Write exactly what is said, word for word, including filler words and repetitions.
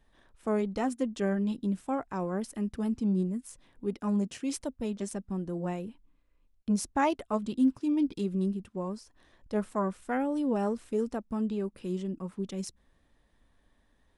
for it does the journey in four hours and twenty minutes with only three stoppages upon the way. In spite of the inclement evening it was, therefore fairly well filled upon the occasion of which I spoke.